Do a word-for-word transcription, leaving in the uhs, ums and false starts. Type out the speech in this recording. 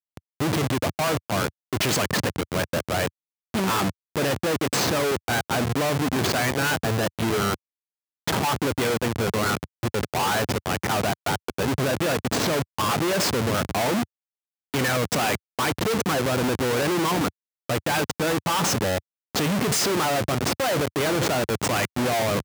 we can do the hard part, which is like sticking with it, right? Mm-hmm. Um, but I feel like it's so, I, I love that you're saying that, and that you're talking about the other things that are going on in people's lives and like how that factors in, because I feel like it's so obvious when we're at home. You know, it's like, my kids might run in the door at any moment. Like, that is very possible. So you can see my life on display, but the other side of it's like, we all are